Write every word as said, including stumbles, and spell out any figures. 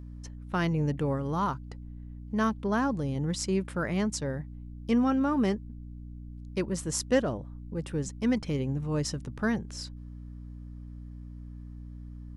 finding the door locked, knocked loudly and received for answer, in one moment, it was the spittle, which was imitating the voice of the prince.